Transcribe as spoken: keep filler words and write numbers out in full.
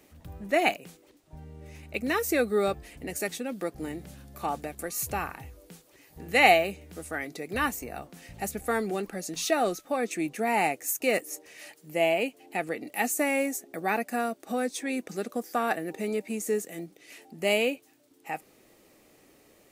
They. Ignacio grew up in a section of Brooklyn called Bedford-Stuy. They, referring to Ignacio, has performed one-person shows, poetry, drag, skits. They have written essays, erotica, poetry, political thought, and opinion pieces, and they have